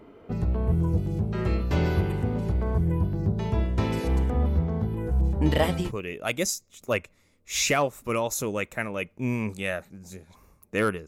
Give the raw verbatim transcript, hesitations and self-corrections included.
Radio. Put it, I guess, like shelf, but also like kind of like, mm, yeah, there it is.